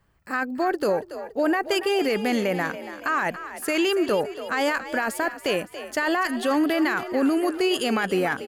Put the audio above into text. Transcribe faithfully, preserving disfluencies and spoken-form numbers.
ᱟᱠᱵᱚᱨ ᱫᱚ ᱚᱱᱟ ᱛᱮᱜᱮᱭ ᱨᱮᱵᱮᱱ ᱞᱮᱱᱟ ᱟᱨ ᱥᱮᱞᱤᱢ ᱫᱚ ᱟᱭᱟᱜ ᱯᱨᱟᱥᱟᱫᱽ ᱛᱮ ᱪᱟᱞᱟᱜ ᱡᱚᱝ ᱨᱮᱱᱟᱜ ᱚᱱᱩᱢᱚᱛᱤᱭ ᱮᱢᱟᱫᱮᱭᱟ ᱾